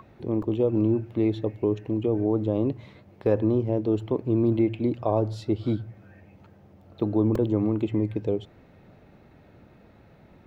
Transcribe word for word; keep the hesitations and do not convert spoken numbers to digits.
तो उनको जो अब न्यू प्लेस ऑफ पोस्टिंग जो वो ज्वाइन करनी है दोस्तों इमीडिएटली आज से ही। तो government of Jammu and Kashmir की तरफ से